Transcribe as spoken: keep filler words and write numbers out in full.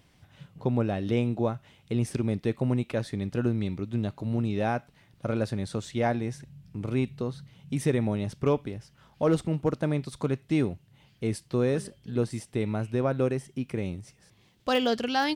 como la lengua, el instrumento de comunicación entre los miembros de una comunidad, las relaciones sociales, ritos y ceremonias propias, o los comportamientos colectivos, esto es, los sistemas de valores y creencias. Por el otro lado,